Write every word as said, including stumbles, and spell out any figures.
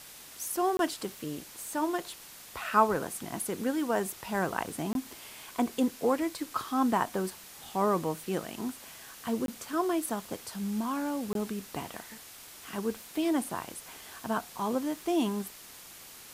so much defeat, so much powerlessness. It really was paralyzing. And in order to combat those horrible feelings, I would tell myself that tomorrow will be better. I would fantasize about all of the things